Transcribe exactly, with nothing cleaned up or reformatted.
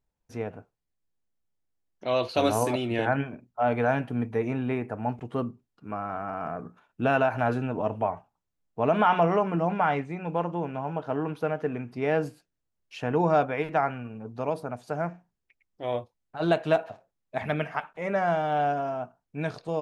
زياده. اه فاللي الخمس هو يا سنين يعني. جدعان، اه يا جدعان انتوا متضايقين ليه؟ طب ما انتوا طب ما لا لا احنا عايزين نبقى اربعه. ولما عملوا لهم اللي هم عايزينه برضو ان هم خلوا لهم سنه الامتياز، شالوها بعيد عن الدراسه نفسها. اه. قال لك لا، احنا من حقنا نختار.